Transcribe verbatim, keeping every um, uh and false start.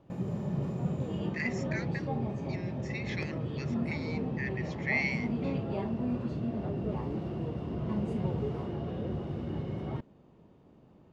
The scalpel incision was clean and strange.